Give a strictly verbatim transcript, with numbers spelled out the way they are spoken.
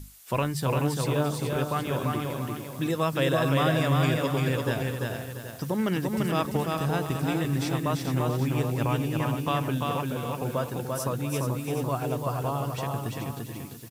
فرنسا وروسيا وبريطانيا وأمريكا، بالإضافة إلى ألمانيا وهي عضو هيرداء. تضمن الاتفاق وقتها تقليل النشاطات النووية الإيرانية مقابل رفع العقوبات الاقتصادية المفروضة على طهران بشكل تدريجي.